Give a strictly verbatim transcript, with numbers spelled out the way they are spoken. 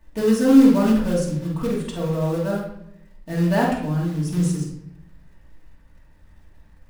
There was only one person who could have told Oliver, and that one was Missus